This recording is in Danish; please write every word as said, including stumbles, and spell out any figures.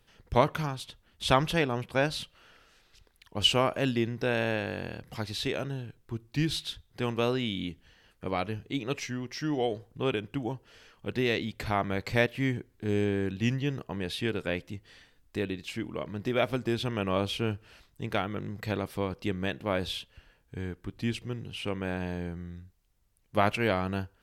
podcast, samtaler om stress. Og så er Linda praktiserende buddhist. Det har hun været i, hvad var det, enogtyve til tyve år, noget af den dur. Og det er i Karma Kadji-linjen, øh, om jeg siger det rigtigt. Det er jeg lidt i tvivl om. Men det er i hvert fald det, som man også øh, en gang imellem kalder for diamantvejs øh, buddhismen, som er øh, Vajrayana